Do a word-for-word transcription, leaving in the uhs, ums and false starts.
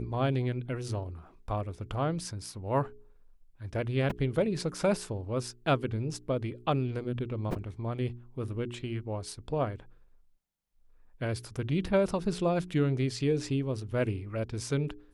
mining in Arizona, part of the time since the war, and that he had been very successful was evidenced by the unlimited amount of money with which he was supplied. As to the details of his life during these years, he was very reticent